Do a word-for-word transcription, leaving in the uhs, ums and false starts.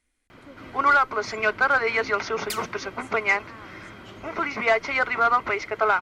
Honorable senyor Tarradellas i els seus il·lustres acompanyants, un feliç viatge i arribada al país català.